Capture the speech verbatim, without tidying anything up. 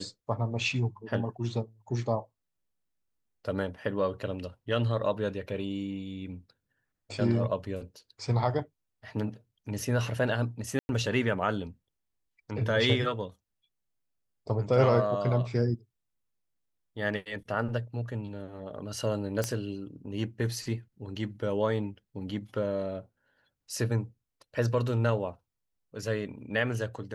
فاحنا نمشيهم وده حلو. مالكوش ده مالكوش دعوه. تمام، حلو قوي الكلام ده. يا نهار ابيض يا كريم، يا في نهار ابيض. نسينا حاجه؟ احنا نسينا حرفيا اهم، نسينا المشاريب يا معلم. انت ايه المشاريب. يابا؟ طب انت انت ايه رايك ممكن نعمل فيها ايه دي؟ يعني انت عندك ممكن آه، مثلا الناس اللي نجيب بيبسي ونجيب واين ونجيب آه، سيفن، بحيث برضو ننوع، زي نعمل زي كل